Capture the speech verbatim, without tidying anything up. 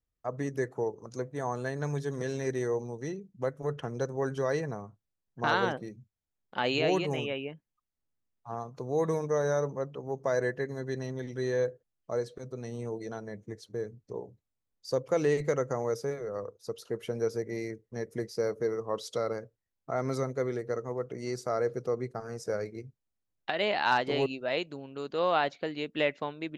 अभी देखो मतलब कि ऑनलाइन ना मुझे मिल नहीं रही हो मूवी, बट वो थंडरबोल्ट जो आई है ना, मार्वल हाँ, की, आइए वो आइए, नहीं ढूंढ। आइए। हाँ तो वो ढूंढ रहा यार, बट वो पायरेटेड में भी नहीं मिल रही है, और इस पे तो नहीं होगी ना नेटफ्लिक्स पे तो। सबका लेकर रखा हूँ वैसे सब्सक्रिप्शन, जैसे कि नेटफ्लिक्स है, फिर हॉटस्टार है, और अमेजोन का भी लेकर रखा हूँ, बट ये सारे पे तो अभी कहाँ ही से आएगी। अरे आ तो वो जाएगी भाई, ढूंढो तो आजकल ये प्लेटफॉर्म भी